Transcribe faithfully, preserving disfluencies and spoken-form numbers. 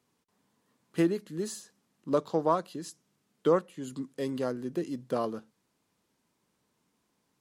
Periklis Lakovakis dört yüz engellide iddialı.